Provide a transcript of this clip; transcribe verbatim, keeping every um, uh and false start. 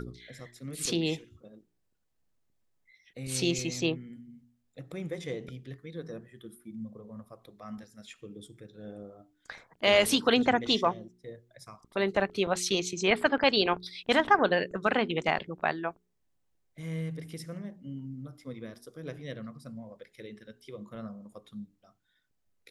esatto, secondo me ti colpisce Sì, per quello. sì, sì, E, sì. mm, e poi invece di Black Mirror ti era piaciuto il film, quello che hanno fatto Bandersnatch, quello super eh, Eh, sì, quello che facevi le interattivo. scelte. Esatto, Quello esatto. interattivo, sì, sì, sì, è stato carino. In realtà vorrei, vorrei rivederlo quello. Eh, perché secondo me mm, un attimo diverso. Poi alla fine era una cosa nuova perché era interattivo, ancora non avevano fatto nulla.